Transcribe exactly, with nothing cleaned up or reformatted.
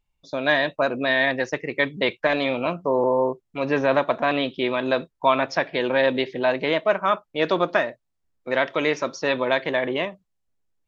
सुना है, पर मैं जैसे क्रिकेट देखता नहीं हूँ ना, तो मुझे ज्यादा पता नहीं कि मतलब कौन अच्छा खेल रहा है अभी फिलहाल के लिए। पर हाँ, ये तो पता है विराट कोहली सबसे बड़ा खिलाड़ी है।